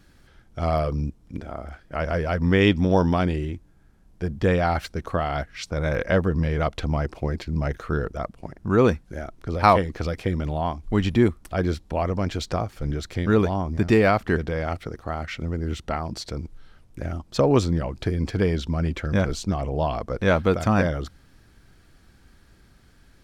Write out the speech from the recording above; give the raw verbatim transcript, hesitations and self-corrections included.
Um, uh, I, I made more money the day after the crash than I ever made up to my point in my career at that point. Really? Yeah. Because I, came, I came in long. What'd you do? I just bought a bunch of stuff and just came really? along. The yeah. day after? The day after the crash, and everything just bounced. And yeah. So it wasn't, you know, t- in today's money terms, yeah. it's not a lot. But yeah, but time. Then it was